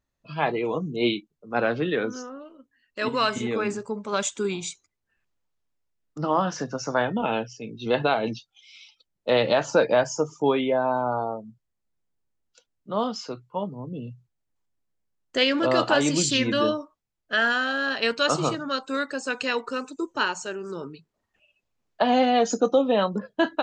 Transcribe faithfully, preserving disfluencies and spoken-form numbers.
Cara, eu amei. Maravilhoso. Não. Eu gosto de E, coisa com plot twist. nossa, então você vai amar, assim, de verdade. É, essa, essa foi a. Nossa, qual o nome? Tem uma que eu Ah, tô a Iludida. assistindo. Ah, eu tô assistindo Aham. uma turca, só que é O Canto do Pássaro o nome. É essa que eu tô vendo.